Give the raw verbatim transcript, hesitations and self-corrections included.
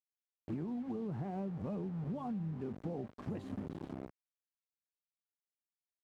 You will have a wonderful Christmas.